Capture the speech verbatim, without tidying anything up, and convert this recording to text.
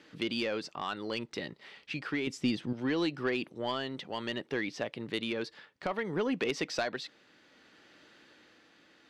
videos on LinkedIn. She creates these really great one to one minute thirty second videos covering really basic cybersecurity.